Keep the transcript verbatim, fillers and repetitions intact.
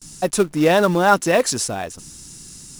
I took the animal out to exercise him.